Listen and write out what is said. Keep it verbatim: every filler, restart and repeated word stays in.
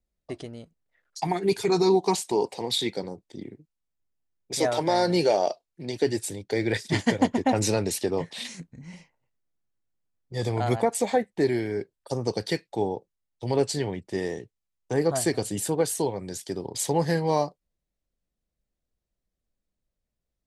的に。たまに体動かすと楽しいかなっていう。そう、いや、たまわかります。にがにかげつにいっかいぐらいでいいかなっていう感じなんですけど。いや、でも部あ、活入ってる方とか結構友達にもいて、大学生活はいはい。忙しそうなんですけど、その辺は